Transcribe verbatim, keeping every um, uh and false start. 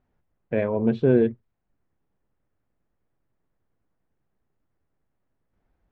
对，我们是